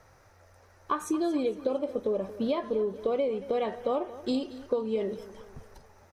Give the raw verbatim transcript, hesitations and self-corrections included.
Ha sido director de fotografía, productor, editor, actor y co-guionista.